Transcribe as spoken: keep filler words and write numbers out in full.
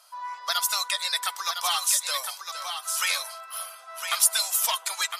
But I'm still getting a couple of bucks, though. Real. I'm still fucking with